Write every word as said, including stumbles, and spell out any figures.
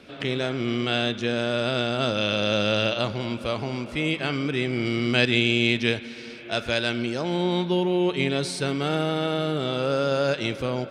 لما جاءهم فهم في أمر مريج أفلم ينظروا إلى السماء فوق